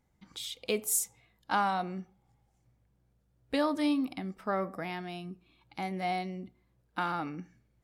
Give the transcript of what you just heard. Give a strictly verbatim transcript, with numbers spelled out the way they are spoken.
It's um, building and programming, and then um,